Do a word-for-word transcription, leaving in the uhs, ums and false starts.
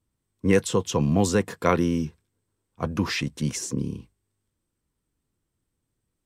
Něco, co mozek kalí a duši tísní.